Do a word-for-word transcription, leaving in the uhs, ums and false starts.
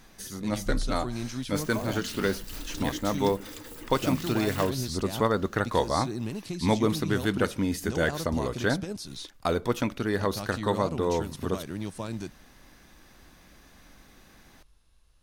Następna, następna rzecz, która jest śmieszna, bo pociąg, który jechał z Wrocławia do Krakowa, mogłem sobie wybrać miejsce tak jak w samolocie, ale pociąg, który jechał z Krakowa do Wrocławia...